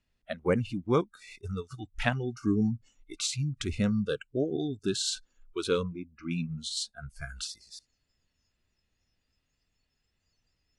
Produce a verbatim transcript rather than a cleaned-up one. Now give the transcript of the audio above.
And when he woke in the little panelled room, it seemed to him that all this was only dreams and fancies.